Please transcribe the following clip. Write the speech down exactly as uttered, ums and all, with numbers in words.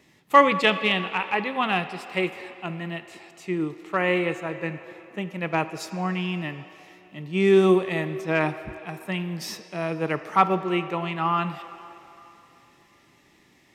Before we jump in, I, I do want to just take a minute to pray as I've been thinking about this morning and, and you and uh, uh, things uh, that are probably going on